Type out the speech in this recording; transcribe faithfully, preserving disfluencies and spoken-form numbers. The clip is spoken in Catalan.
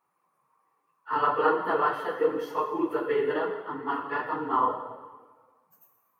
A la planta baixa té un sòcol de pedra emmarcat amb maó.